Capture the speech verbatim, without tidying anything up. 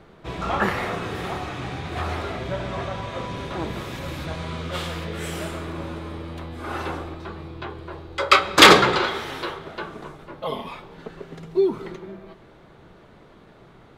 Oh. Whew.